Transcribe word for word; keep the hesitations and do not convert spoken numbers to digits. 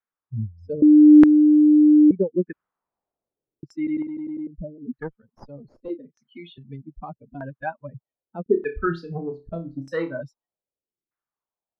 So we don't look at the entirely different. So state execution, maybe talk about it that way. How could the person who has come to save us